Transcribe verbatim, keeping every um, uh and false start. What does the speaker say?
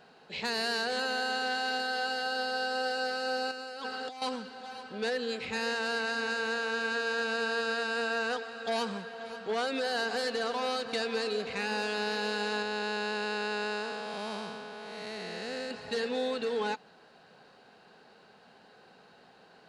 الحاقة ما الحاقة وما أدراك ما الحاقة ثمود